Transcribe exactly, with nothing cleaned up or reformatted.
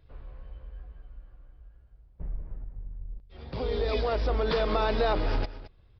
I'ma live mine now.